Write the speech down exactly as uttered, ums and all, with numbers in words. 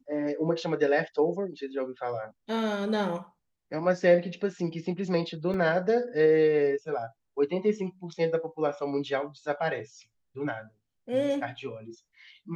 é, uma que chama The Leftover, não sei se você já ouviu falar. Ah, não. É uma série que, tipo assim, que simplesmente do nada, é, sei lá, oitenta e cinco por cento da população mundial desaparece. Do nada. Um Hum, piscar de olhos.